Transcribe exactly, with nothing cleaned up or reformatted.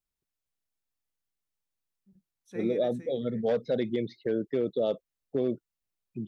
सही कह मतलब रहे, आप सही कह अगर रहे। बहुत सारे गेम्स खेलते हो तो आपको